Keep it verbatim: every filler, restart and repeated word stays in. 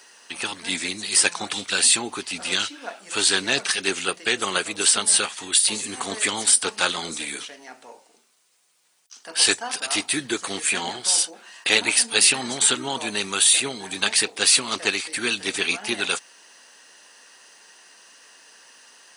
Garde divine et sa contemplation au quotidien faisaient naître et développer dans la vie de Sainte Sœur Faustine une confiance totale en Dieu. Cette attitude de confiance est l'expression non seulement d'une émotion ou d'une acceptation intellectuelle des vérités de la